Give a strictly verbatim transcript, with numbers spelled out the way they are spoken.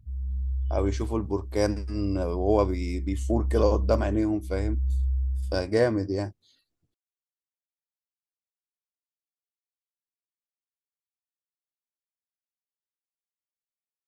او يشوفوا البركان وهو بي- بيفور كده قدام عينيهم، فاهم؟ فجامد يعني.